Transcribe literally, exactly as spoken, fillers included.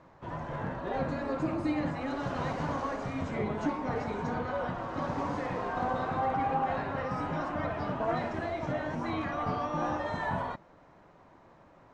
嚟到最後衝線嘅時刻啦，大家都開始全速嘅前進啦。當中船到啦，我哋叫我哋我哋 Seagulls Red Congratulations Seagulls！